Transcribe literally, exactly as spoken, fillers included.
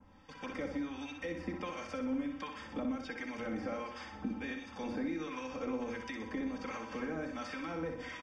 Porque ha sido un éxito hasta el momento la marcha que hemos realizado. Hemos conseguido los, los objetivos que nuestras autoridades nacionales